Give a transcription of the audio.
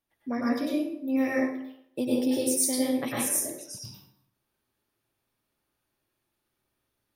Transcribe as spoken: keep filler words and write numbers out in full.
Marketing near indicates an excellence.